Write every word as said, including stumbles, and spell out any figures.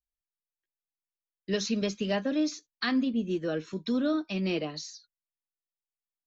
Los investigadores han dividido al futuro en eras.